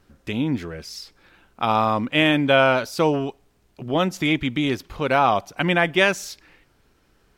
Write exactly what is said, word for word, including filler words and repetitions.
dangerous. Um, and uh, so once the A P B is put out, I mean, I guess